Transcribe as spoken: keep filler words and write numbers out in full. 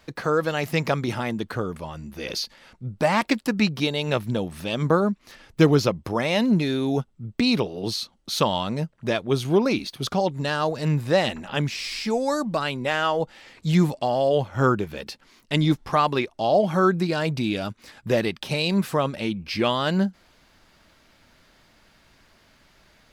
the curve, and I think I'm behind the curve on this. Back at the beginning of November, there was a brand new Beatles song that was released. It was called Now and Then. I'm sure by now you've all heard of it. And you've probably all heard the idea that it came from a John